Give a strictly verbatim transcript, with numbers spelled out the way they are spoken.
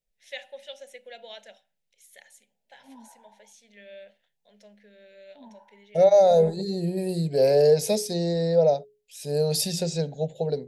faire confiance à ses collaborateurs. Et ça, c'est pas forcément facile euh, en tant que, en tant que P D G. Ah oui, oui, oui, ben ça c'est voilà. C'est aussi ça c'est le gros problème.